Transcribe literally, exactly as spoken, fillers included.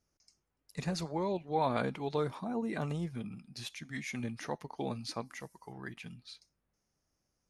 It has a worldwide, although highly uneven, distribution in tropical and subtropical regions.